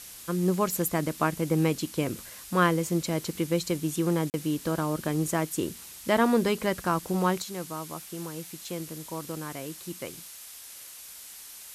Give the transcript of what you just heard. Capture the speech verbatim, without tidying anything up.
Nu vor să stea departe de Magic Camp, mai ales în ceea ce privește viziunea de viitor a organizației, dar amândoi cred că acum altcineva va fi mai eficient în coordonarea echipei.